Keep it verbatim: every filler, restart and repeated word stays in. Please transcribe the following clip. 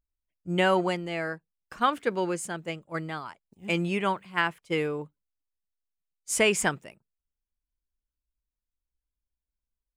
know when they're comfortable with something or not. Yeah. And you don't have to say something.